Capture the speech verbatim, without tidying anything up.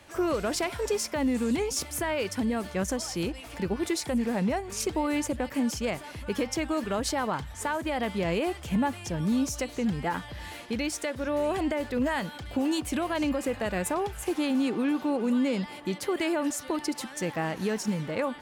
그 러시아 현지 시간으로는 십사일 저녁 여섯 시, 그리고 호주 시간으로 하면 십오일 새벽 한 시에 개최국 러시아와 사우디아라비아의 개막전이 시작됩니다. 이를 시작으로 한 달 동안 공이 들어가는 것에 따라서 세계인이 울고 웃는 이 초대형 스포츠 축제가 이어지는데요.